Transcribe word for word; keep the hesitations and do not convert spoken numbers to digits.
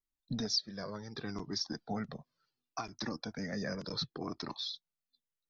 desfilaban entre nubes de polvo, al trote de gallardos potros.